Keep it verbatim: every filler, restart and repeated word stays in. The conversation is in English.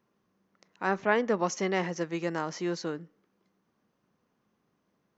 I am flying to Bosnia has a vegan now see you soon